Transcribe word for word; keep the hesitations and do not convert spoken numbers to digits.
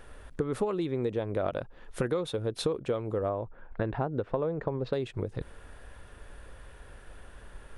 But before leaving the Jangada, Fregoso had sought Jom Goral and had the following conversation with him.